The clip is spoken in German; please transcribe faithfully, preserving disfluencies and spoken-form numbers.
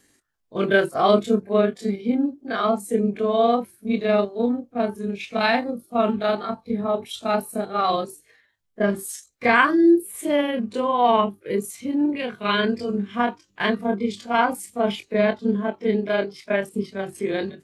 Und das Auto wollte hinten aus dem Dorf wieder rum, quasi eine Schleife von dann auf die Hauptstraße raus. Das ganze Dorf ist hingerannt und hat einfach die Straße versperrt und hat den dann, ich weiß nicht, was sie